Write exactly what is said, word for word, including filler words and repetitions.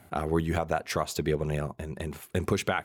uh, where you have that trust to be able to nail and, and, and push back